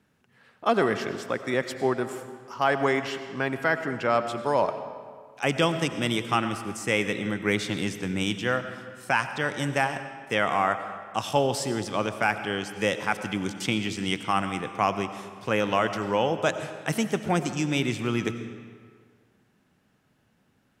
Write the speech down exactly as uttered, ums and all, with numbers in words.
Other issues, like the export of high-wage manufacturing jobs abroad. I don't think many economists would say that immigration is the major factor in that. There are a whole series of other factors that have to do with changes in the economy that probably play a larger role. But I think the point that you made is really the